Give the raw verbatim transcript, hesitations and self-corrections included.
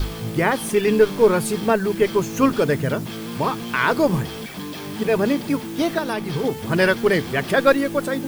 Gas सिलिन्डरको रसिदमा लुकेको शुल्क देखेर म आगो भएँ, किनभने त्यो केका लागि हो भनेर कुनै व्याख्या गरिएको छैन।